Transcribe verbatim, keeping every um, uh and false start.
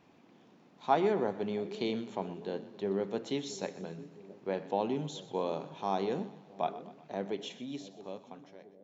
Higher revenue came from the derivatives segment, where volumes were higher but average fees per contract